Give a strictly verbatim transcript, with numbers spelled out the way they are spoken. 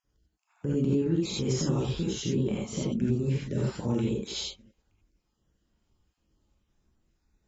When they reached, they saw a huge tree and sat beneath the foliage.